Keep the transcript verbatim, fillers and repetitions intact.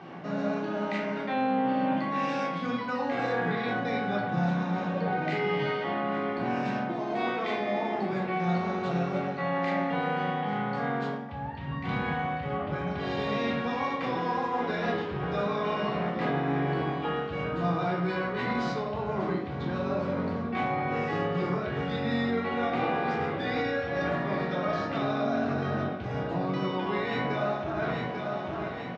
You know everything about me. Oh, knowing God. When I think of all that you've done for me, my very soul rejoices. But He who knows the air from the sky, all-knowing God, God.